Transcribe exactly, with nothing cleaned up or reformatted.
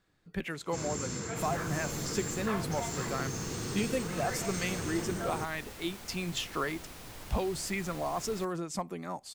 pitchers go more than five and a half, six innings most of the time. Do you think that's the main reason behind eighteen straight postseason losses, or is it something else?